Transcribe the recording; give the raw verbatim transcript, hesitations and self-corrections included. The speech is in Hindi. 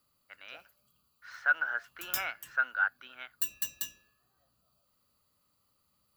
यानी संग हंसती हैं संग गाती हैं।